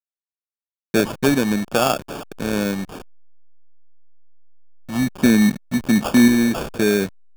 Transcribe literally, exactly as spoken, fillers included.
the student in touch, and you can you can choose to